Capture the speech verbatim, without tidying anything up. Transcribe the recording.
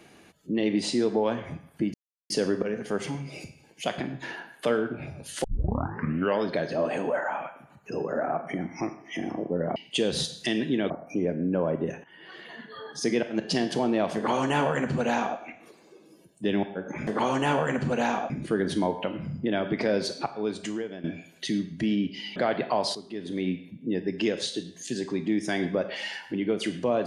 Navy SEAL boy beats everybody the first one, second, third, fourth. You're all these guys, oh, he'll wear out. He'll wear out. You know, you know, wear out. Just, and you know, you have no idea. So get on the tenth one, they all figure, oh, now we're going to put out. Didn't work. Oh, now we're going to put out. Friggin' smoked them, you know, because I was driven to be, God also gives me, you know, the gifts to physically do things, but when you go through buds,